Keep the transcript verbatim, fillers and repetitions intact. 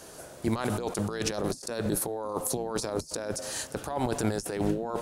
You might have built a bridge out of a stud before, or floors out of studs. The problem with them is they warp